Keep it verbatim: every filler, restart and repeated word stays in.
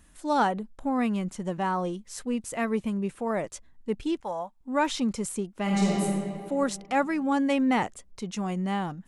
Flood, pouring into the valley, sweeps everything before it. The people, rushing to seek vengeance, forced everyone they met to join them.